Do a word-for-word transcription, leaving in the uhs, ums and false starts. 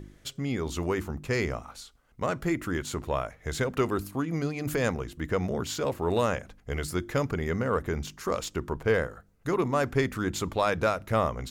meals away from chaos. My Patriot Supply has helped over three million families become more self-reliant and is the company Americans trust to prepare. Go to my patriot supply dot com and